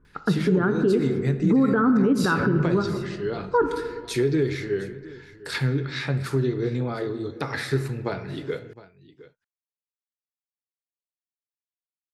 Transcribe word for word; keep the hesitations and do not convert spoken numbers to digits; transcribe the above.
其实我觉得这个影片第一个前半小时啊，绝对是看看出这个维尼瓦有有大师风范的一个。